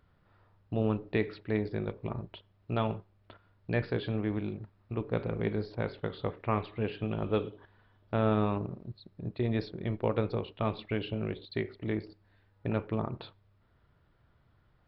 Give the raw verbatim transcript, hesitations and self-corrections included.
movement takes place in the plant. Now, next session we will look at the various aspects of transpiration, other uh, changes, importance of transpiration which takes place in a plant.